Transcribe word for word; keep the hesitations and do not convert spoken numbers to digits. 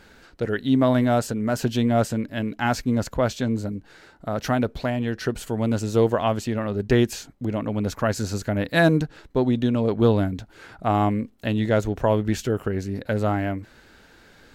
that are emailing us and messaging us and, and asking us questions and uh, trying to plan your trips for when this is over. Obviously, you don't know the dates. We don't know when this crisis is going to end, but we do know it will end. Um, and you guys will probably be stir crazy, as I am.